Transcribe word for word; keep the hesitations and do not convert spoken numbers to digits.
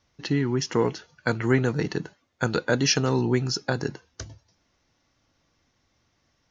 Facility restored and renovated, and additional wings added.